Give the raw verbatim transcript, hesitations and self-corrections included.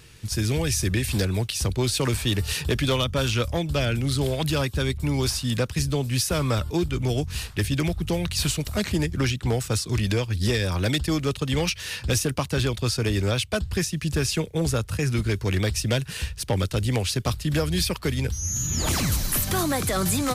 Une saison S C B finalement qui s'impose sur le fil. Et puis dans la page handball, nous aurons en direct avec nous aussi la présidente du S A M, Aude Moreau. Les filles de Montcouton qui se sont inclinées logiquement face au leader hier. La météo de votre dimanche, ciel partagé entre soleil et nuages. Pas de précipitation, onze à treize degrés pour les maximales. Sport Matin dimanche, c'est parti, bienvenue sur Colline. Sport Matin dimanche.